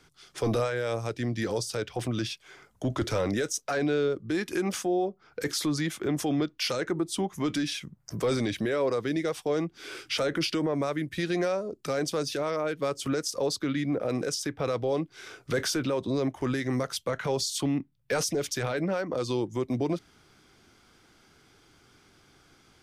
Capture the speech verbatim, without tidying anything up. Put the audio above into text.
Von daher hat ihm die Auszeit hoffentlich gut getan. Jetzt eine Bildinfo, Exklusivinfo mit Schalke-Bezug, würde ich, weiß ich nicht, mehr oder weniger freuen. Schalke-Stürmer Marvin Pieringer, dreiundzwanzig Jahre alt, war zuletzt ausgeliehen an S C Paderborn, wechselt laut unserem Kollegen Max Backhaus zum ersten F C Heidenheim, also wird ein Bundes